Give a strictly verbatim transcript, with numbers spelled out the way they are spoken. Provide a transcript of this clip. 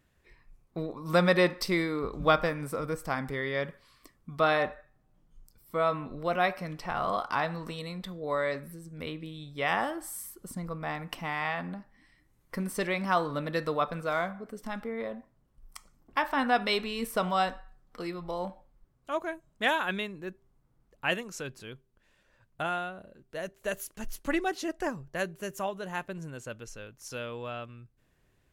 limited to weapons of this time period. But from what I can tell, I'm leaning towards maybe yes, a single man can, considering how limited the weapons are with this time period. I find that maybe somewhat believable. Okay. Yeah, I mean, it, I think so too. Uh, that that's that's pretty much it though. That that's all that happens in this episode. So, um,